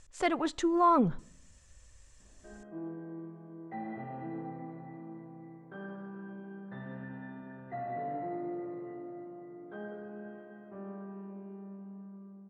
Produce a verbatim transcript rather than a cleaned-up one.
said it was too long.